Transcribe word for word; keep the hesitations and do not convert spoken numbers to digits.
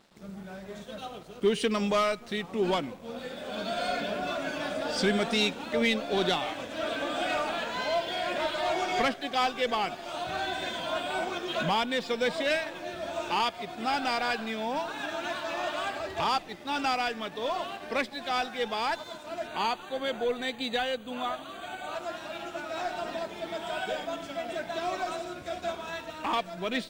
Question number three to one. Shrimati queen ओझा। प्रश्नकाल के बाद माननीय सदस्य, आप इतना नाराज नहीं हो, आप इतना नाराज मत हो। प्रश्नकाल के बाद आपको मैं बोलने की इजाजत दूंगा। आप वरिष्ठ